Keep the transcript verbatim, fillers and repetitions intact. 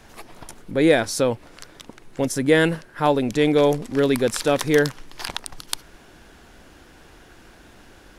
But yeah, so once again, Howling Dingo, really good stuff here.